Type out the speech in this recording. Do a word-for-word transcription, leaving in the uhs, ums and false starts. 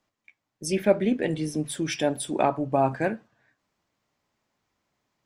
Sie verblieb in diesem Zustand zu Abu Bakr.